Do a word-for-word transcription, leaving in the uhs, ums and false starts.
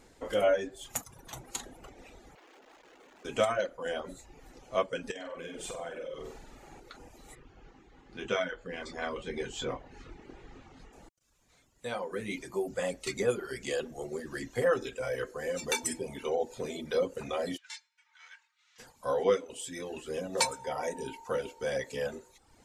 guides the diaphragm up and down inside of the diaphragm housing itself. Now ready to go back together again. When we repair the diaphragm, everything's all cleaned up and nice. Our oil seals in, our guide is pressed back in.